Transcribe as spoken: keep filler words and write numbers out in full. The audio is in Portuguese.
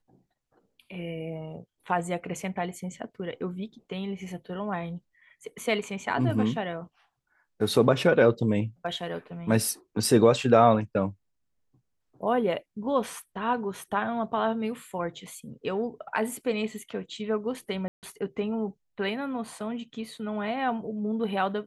é, fazer acrescentar licenciatura. Eu vi que tem licenciatura online. Você é licenciado ou é Uhum. bacharel? Eu sou bacharel também. Bacharel também. Mas você gosta de dar aula, então? Olha, gostar, gostar é uma palavra meio forte, assim. Eu, as experiências que eu tive, eu gostei, mas eu tenho plena noção de que isso não é o mundo real da,